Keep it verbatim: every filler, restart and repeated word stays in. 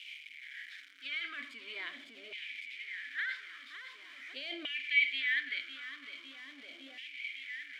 ಏನ್ ಮಾಡ್ತಿದೀಯಾ ಏನ್ ಮಾಡ್ತಾ ಇದೀಯಾ ಅಂದೆ